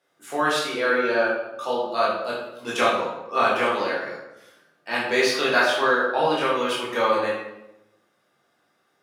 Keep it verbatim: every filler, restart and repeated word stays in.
foresty area called uh, uh, the jungle, uh, jungle area. And basically that's where all the junglers would go, and they'd